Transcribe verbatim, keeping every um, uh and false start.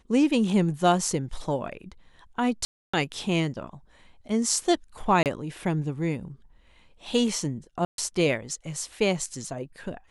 Leaving him thus employed, I took my candle and slipped quietly from the room, hastened upstairs as fast as I could.